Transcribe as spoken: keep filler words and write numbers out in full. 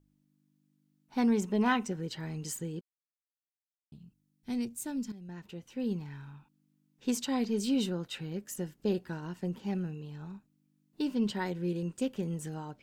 Henry's been actively trying to sleep, and it's sometime after three now. He's tried his usual tricks of bake-off and chamomile, even tried reading Dickens of all